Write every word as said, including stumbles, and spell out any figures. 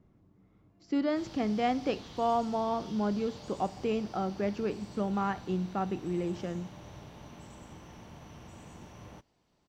Students can then take four more modules to obtain a graduate diploma in public relation.